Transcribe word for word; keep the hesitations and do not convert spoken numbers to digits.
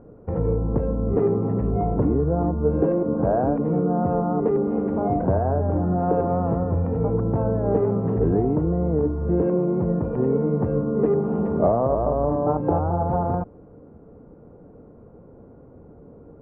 You don't believe packing up, packing up. Believe me, it's easy. Oh, my.